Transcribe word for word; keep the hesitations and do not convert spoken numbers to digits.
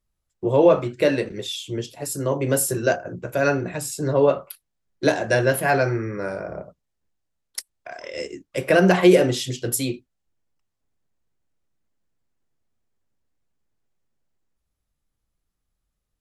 وهو بيتكلم، مش مش تحس ان هو بيمثل، لا انت فعلا حاسس ان هو، لا ده ده فعلا آه، الكلام ده حقيقة، مش مش تمثيل.